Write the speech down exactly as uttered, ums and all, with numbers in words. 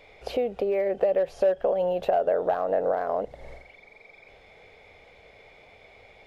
Two deer that are circling each other round and round.